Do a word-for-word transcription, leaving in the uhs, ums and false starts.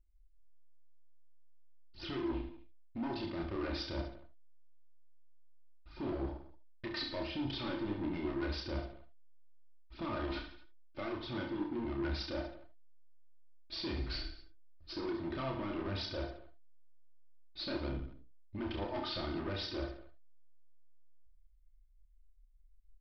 three. Multi-gap arrestor. four. Expulsion type looping arrestor. five. Valve type looping arrestor. six. Silicon carbide arrestor. seven. Metal oxide arrestor.